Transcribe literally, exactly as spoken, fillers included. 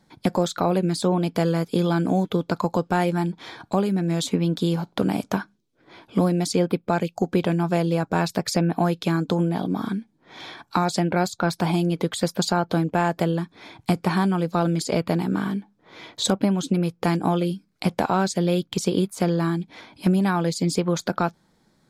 ja koska olimme suunnitelleet illan uutuutta koko päivän, olimme myös hyvin kiihottuneita. Luimme silti pari Cupido-novellia päästäksemme oikeaan tunnelmaan. Aasen raskaasta hengityksestä saatoin päätellä, että hän oli valmis etenemään. Sopimus nimittäin oli, että Aase leikkisi itsellään ja minä olisin sivusta kat...